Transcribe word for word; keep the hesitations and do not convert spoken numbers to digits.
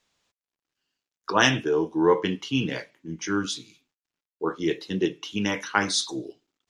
Glanville grew up in Teaneck, New Jersey, where he attended Teaneck High School.